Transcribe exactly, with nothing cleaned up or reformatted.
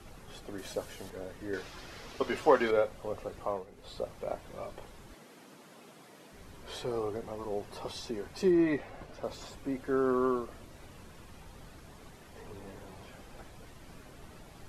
this three suction guy here. But before I do that, I want to try powering this stuff back up. So I got my little Tusk C R T, Tusk speaker, and